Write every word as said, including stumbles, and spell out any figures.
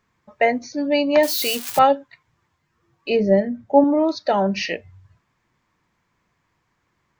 Pennsylvania State Park is in Kumrose Township.